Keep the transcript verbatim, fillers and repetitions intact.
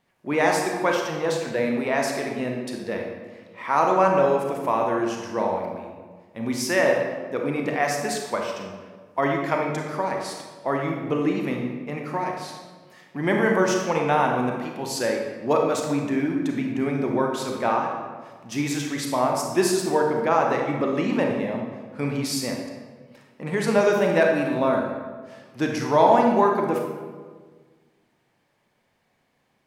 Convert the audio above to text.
We asked the question yesterday, and we ask it again today. How do I know if the Father is drawing me? And we said that we need to ask this question. Are you coming to Christ? Are you believing in Christ? Remember in verse twenty-nine when the people say, what must we do to be doing the works of God? Jesus responds, this is the work of God, that you believe in him whom he sent. And here's another thing that we learn. The drawing work of the